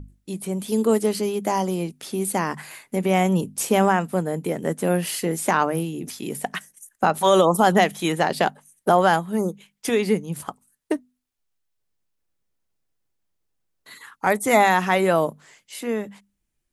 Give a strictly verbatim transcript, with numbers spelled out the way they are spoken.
以前听过，就是意大利披萨那边，你千万不能点的就是夏威夷披萨，把菠萝放在披萨上，老板会追着你跑。而且还有是